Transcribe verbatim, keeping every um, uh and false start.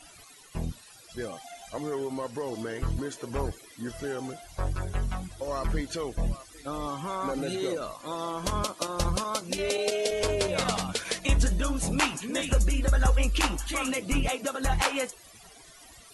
Yeah, I'm here with my bro, man, Mister Bo. You feel me? R I P two. Uh-huh, yeah, uh-huh, uh-huh, yeah. Introduce me, Mister B double O N Key, from that D A double L A S.